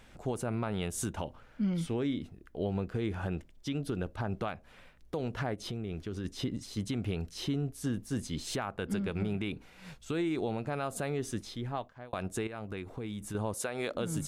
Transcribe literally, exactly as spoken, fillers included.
扩散蔓延势头，嗯，所以我们可以很精准的判断，动态清零就是习近平亲自自己下的这个命令。所以我们看到三月十七号开完这样的会议之后，三月二十